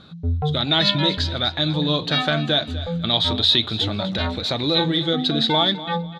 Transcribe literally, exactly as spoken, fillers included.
It's got a nice mix of that enveloped F M depth and also the sequencer on that depth. Let's add a little reverb to this line.